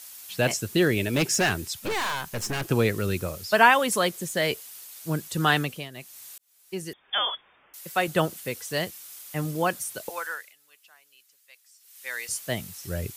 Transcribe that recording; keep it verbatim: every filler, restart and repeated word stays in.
That's the theory, and it makes sense. But yeah. That's not the way it really goes. But I always like to say when, to my mechanic, is it if I don't fix it, and what's the order in which I need to fix various things? Right.